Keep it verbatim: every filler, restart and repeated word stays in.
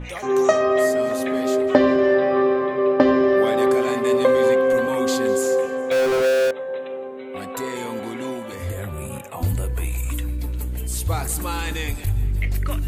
So special. What you call and then your music promotions. Mateo Ngulube. Harry on the beat. Sparks Mining.